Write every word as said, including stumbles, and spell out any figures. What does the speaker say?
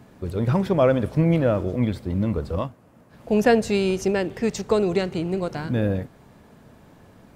그죠? 한국식으로 말하면 이제 국민이라고 옮길 수도 있는 거죠. 공산주의지만 그 주권은 우리한테 있는 거다. 네.